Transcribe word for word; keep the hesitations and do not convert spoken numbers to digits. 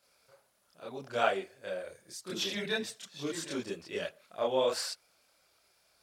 a good guy, uh, student. Good student? Good student, yeah. I was